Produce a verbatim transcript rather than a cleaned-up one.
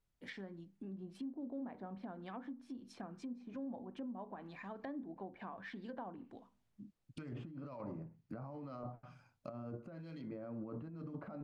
是的，你你你进故宫买张票，你要是进想进其中某个珍宝馆，你还要单独购票，是一个道理不？对，是一个道理。然后呢，呃，在那里面我真的都看